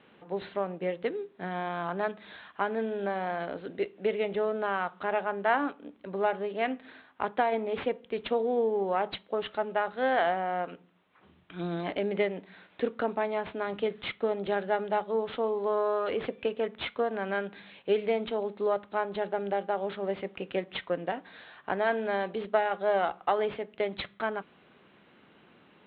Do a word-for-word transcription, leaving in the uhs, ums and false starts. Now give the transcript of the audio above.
Бул суроону бердим. Анан анын берген жообуна караганда булар деген атайын эсепти чогуу ачып коюшкандагы эмеден түрк компаниясынан келип түшкөн жардам дагы ошол эсепке келип түшкөн, анан элден чогултулуп аткан жардамдар дагы ошол эсепке келип түшкөн да. Анан биз баягы ал эсептен чыккан